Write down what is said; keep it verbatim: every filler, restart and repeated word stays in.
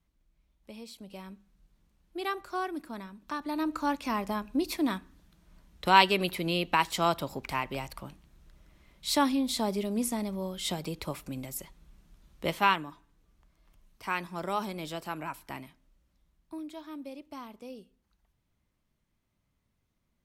بهش میگم میرم کار میکنم، قبلا هم کار کردم، میتونم. تو اگه میتونی بچه ها تو خوب تربیت کن. شاهین شادی رو میزنه و شادی توف میندازه. بفرما. تنها راه نجاتم رفتنه. اونجا هم بری برده ای.